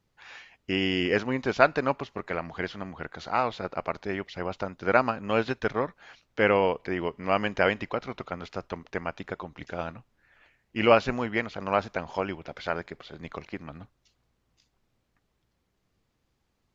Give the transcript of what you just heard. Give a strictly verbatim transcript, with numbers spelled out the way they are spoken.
Y es muy interesante, ¿no? Pues porque la mujer es una mujer casada, o sea, aparte de ello, pues hay bastante drama. No es de terror, pero te digo, nuevamente A veinticuatro tocando esta tom- temática complicada, ¿no? Y lo hace muy bien, o sea, no lo hace tan Hollywood, a pesar de que pues es Nicole Kidman, ¿no?